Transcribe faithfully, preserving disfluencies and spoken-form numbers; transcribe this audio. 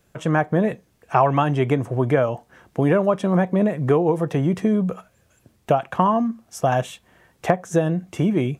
Watching Mac Minute, I'll remind you again before we go. But when you're done watching Mac Minute, go over to youtube dot com slash techzen T V